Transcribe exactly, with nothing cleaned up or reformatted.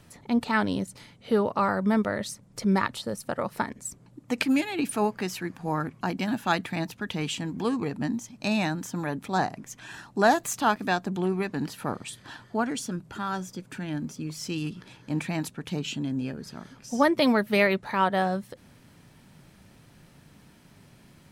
and counties who are members to match those federal funds. The Community Focus Report identified transportation, blue ribbons, and some red flags. Let's talk about the blue ribbons first. What are some positive trends you see in transportation in the Ozarks? One thing we're very proud of